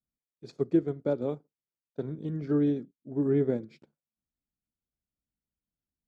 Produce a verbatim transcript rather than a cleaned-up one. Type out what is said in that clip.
is forgiven better than an injury revenged.